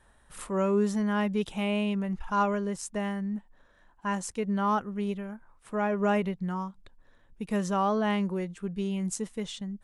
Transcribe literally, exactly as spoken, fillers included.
Frozen I became and powerless then. Ask it not, reader, for I write it not, because all language would be insufficient